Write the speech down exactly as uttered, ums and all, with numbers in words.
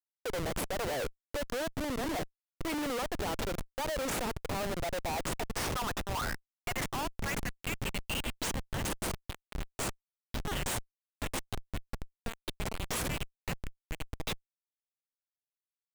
The next getaway. With European Union, premium luggage options, better restocked car and better bags, and so much more. It is all priced at fifty to eighty percent less.